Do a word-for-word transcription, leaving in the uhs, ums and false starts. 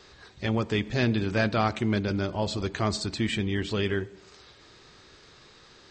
and what they penned into that document, and then also the Constitution years later.